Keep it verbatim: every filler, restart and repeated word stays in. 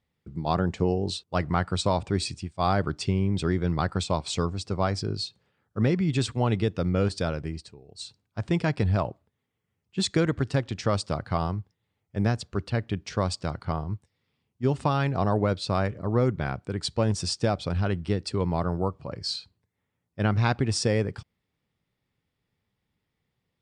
modern tools like Microsoft three sixty-five or Teams or even Microsoft Surface devices. Or maybe you just want to get the most out of these tools. I think I can help. Just go to protected trust dot com, and that's protected trust dot com. You'll find on our website a roadmap that explains the steps on how to get to a modern workplace. And I'm happy to say that